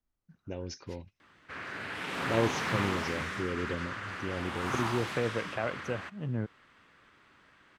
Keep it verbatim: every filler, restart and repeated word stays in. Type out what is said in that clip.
That was cool. That was funny as well, the way they done it, the early days. What is your favourite character in the